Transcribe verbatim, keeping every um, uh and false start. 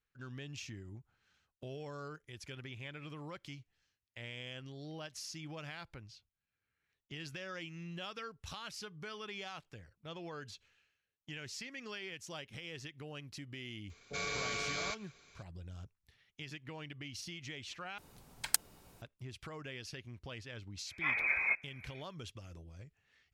Minshew, or it's going to be handed to the rookie, and let's see what happens. Is there another possibility out there? In other words, you know, seemingly it's like, hey, is it going to be Bryce Young? Probably not. Is it going to be C J Stroud? His pro day is taking place as we speak in Columbus, by the way.